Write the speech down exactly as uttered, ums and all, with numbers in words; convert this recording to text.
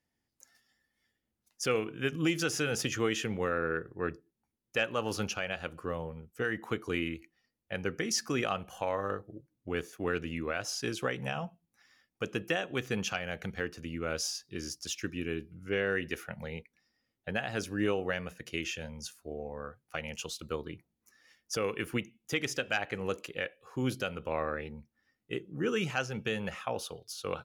So it leaves us in a situation where where debt levels in China have grown very quickly, and they're basically on par with where the U S is right now. But the debt within China compared to the U S is distributed very differently, and that has real ramifications for financial stability. So if we take a step back and look at who's done the borrowing, it really hasn't been households. So